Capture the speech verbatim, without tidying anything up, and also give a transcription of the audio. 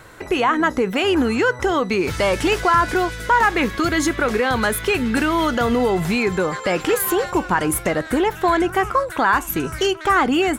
Piar na T V e no YouTube. Tecle quatro para aberturas de programas que grudam no ouvido. Tecle cinco para espera telefônica com classe. E Carisma